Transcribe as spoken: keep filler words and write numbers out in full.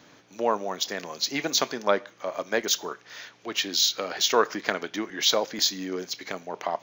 more and more in standalones. Even something like a, a Megasquirt, which is uh, historically kind of a do-it-yourself E C U, and it's become more popular.